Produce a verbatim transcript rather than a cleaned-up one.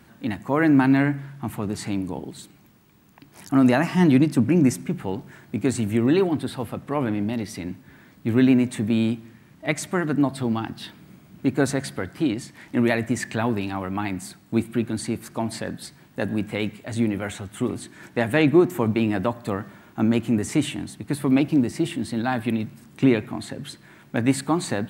in a coherent manner and for the same goals. And on the other hand, you need to bring these people, because if you really want to solve a problem in medicine, you really need to be expert, but not so much. Because expertise, in reality, is clouding our minds with preconceived concepts that we take as universal truths. They are very good for being a doctor and making decisions, because for making decisions in life, you need clear concepts. But these concepts